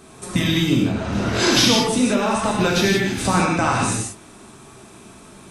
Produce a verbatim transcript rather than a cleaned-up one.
Stilină. Și obțin de la asta plăceri fantastice.